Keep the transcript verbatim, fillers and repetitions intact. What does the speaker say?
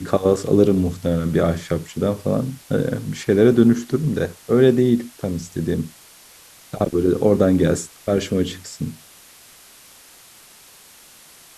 kalas alırım muhtemelen bir ahşapçıdan falan. Hani bir şeylere dönüştürürüm de. Öyle değil tam istediğim. Daha böyle oradan gelsin. Karşıma çıksın.